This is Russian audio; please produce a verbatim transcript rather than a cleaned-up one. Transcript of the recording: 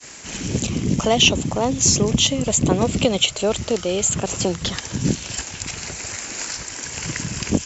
clash of clans лучшие расстановки на четвертую ds картинки